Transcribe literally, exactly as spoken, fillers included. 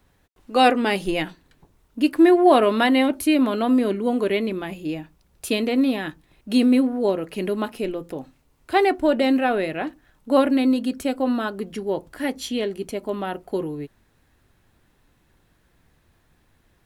Gor Mahia: gik miwuoro mane otimo nomiyo oluongore ni Mahia, tiende niya, gimiwuoro kendo makelo tho. Kane pod en rawera, Gor ne nigi teko mag juok kaachiel gi teko mar koro weche.